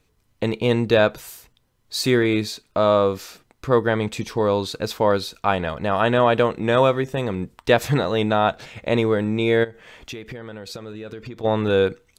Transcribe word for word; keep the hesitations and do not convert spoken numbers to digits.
an in-depth series of programming tutorials as far as I know. Now, I know I don't know everything. I'm definitely not anywhere near Jay Pearman or some of the other people on the